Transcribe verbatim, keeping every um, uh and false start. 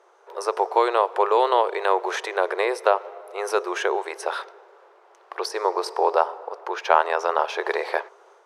za pokojno Polono in Avguština Gnezda in za duše v vicah. Prosimo Gospoda odpuščanja za naše grehe.